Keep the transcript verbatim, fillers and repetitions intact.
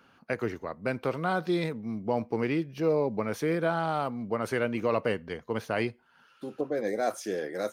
Eccoci qua, bentornati, buon pomeriggio, buonasera, buonasera Nicola Pedde, come stai? Tutto bene, grazie, grazie